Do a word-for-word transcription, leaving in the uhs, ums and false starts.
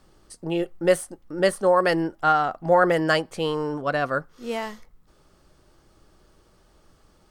New, Miss Miss Norman, uh, Mormon nineteen whatever. Yeah.